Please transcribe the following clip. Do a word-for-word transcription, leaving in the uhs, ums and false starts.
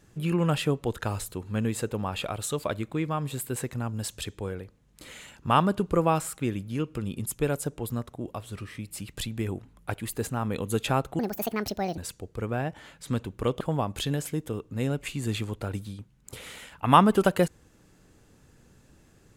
dílu našeho podcastu. Jmenuji se Tomáš Arsov a děkuji vám, že jste se k nám dnes připojili. Máme tu pro vás skvělý díl plný inspirace, poznatků a vzrušujících příběhů. Ať už jste s námi od začátku, nebo jste se k nám připojili dnes poprvé, jsme tu proto, abychom vám přinesli to nejlepší ze života lidí. A máme tu také